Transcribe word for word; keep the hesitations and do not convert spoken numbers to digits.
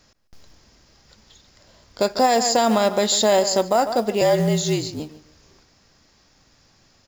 какая самая большая собака в реальной жизни